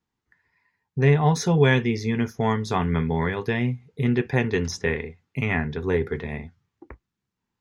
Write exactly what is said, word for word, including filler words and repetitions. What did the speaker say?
They also wear these uniforms on Memorial Day, Independence Day, and Labor Day.